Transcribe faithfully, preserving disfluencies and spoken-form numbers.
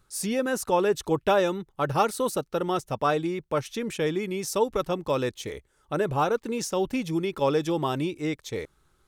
Cms college, Kottayam, અઢારસો સત્તરમાં સ્થપાયેલી પશ્ચિમ શૈલીની સૌપ્રથમ કોલેજ છે અને ભારતની સૌથી જૂની કોલેજોમાંની એક છે.